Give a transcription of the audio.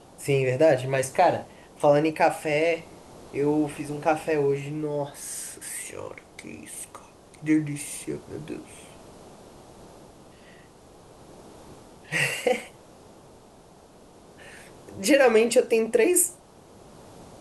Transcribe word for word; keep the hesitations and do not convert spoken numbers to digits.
Sim, verdade. Mas, cara, falando em café, eu fiz um café hoje. Nossa senhora, que isso, cara. Que delícia, meu Deus. Geralmente eu tenho três.